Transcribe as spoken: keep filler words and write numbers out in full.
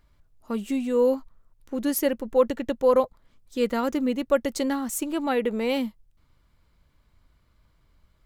அய்யய்யோ, புது செருப்பு போட்டுக்கிட்டு போறோம், ஏதாவது மிதிபட்டுச்சுன்னா அசிங்கமாயிடுமே.